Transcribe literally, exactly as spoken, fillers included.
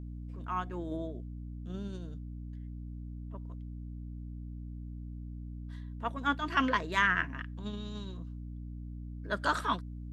คุณอ้อดูอืมเพราะคุณเพราะคุณอ้อต้องทำหลายอย่างอ่ะอืมแล้วก็ของ